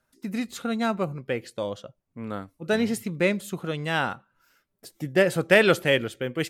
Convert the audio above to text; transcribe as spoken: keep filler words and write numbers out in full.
Την τρίτη του χρονιά που έχουν παίξει τόσα. Ναι. Όταν είσαι στην πέμπτη σου χρονιά, στο τέλος τέλος, που έχει